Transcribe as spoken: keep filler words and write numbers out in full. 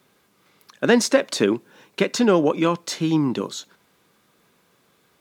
And then step two, get to know what your team does.